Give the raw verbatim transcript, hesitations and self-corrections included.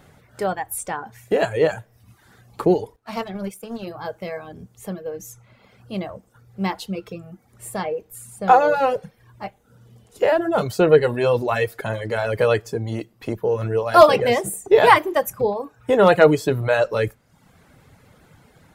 do all that stuff. Yeah, yeah. Cool. I haven't really seen you out there on some of those, you know, matchmaking sites. So uh, I, yeah, I don't know. I'm sort of like a real life kind of guy. Like I like to meet people in real life. Oh, like this? Yeah. yeah, I think that's cool. You know, like how we sort of met like